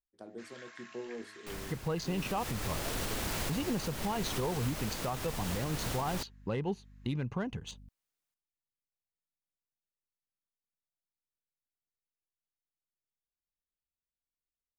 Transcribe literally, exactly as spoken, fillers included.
Marketplace and shopping cart. There's even a supply store where you can stock up on mailing supplies, labels, even printers.